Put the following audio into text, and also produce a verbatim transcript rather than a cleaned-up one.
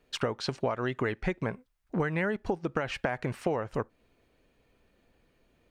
strokes of watery gray pigment, where Neri pulled the brush back and forth or